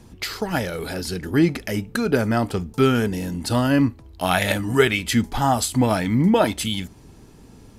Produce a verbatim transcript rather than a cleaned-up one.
Triohazard rig a good amount of burn-in time. I am ready to pass my mighty